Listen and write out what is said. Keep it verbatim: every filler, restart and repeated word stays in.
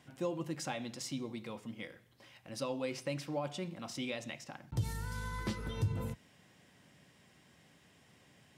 I'm filled with excitement to see where we go from here. And as always, thanks for watching, and I'll see you guys next time.